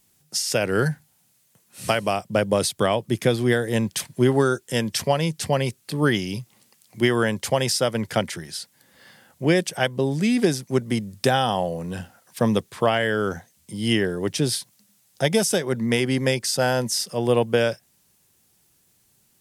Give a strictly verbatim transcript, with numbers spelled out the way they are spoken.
setter by by Buzzsprout because we are in we were in twenty twenty-three, we were in twenty-seven countries, which I believe is would be down from the prior year, which is, I guess that would maybe make sense a little bit.